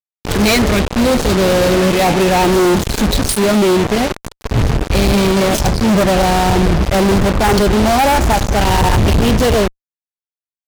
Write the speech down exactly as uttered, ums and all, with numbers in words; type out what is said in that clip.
Dentro il chiuso lo, lo riapriranno successivamente e aggiungere l'importante dimora fatta erigere